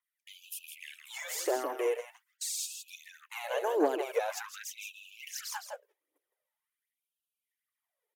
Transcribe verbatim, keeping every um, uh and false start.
You sounded stupid. And I know a lot of you guys are listening.